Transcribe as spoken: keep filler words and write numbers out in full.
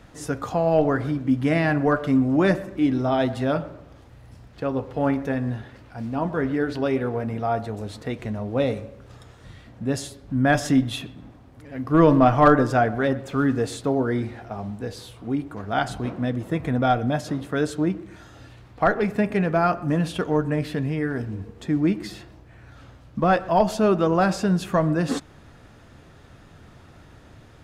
It's a call where he began working with Elijah till the point then a number of years later when Elijah was taken away. This message grew in my heart as I read through this story um, this week or last week, maybe thinking about a message for this week, partly thinking about minister ordination here in two weeks, but also the lessons from this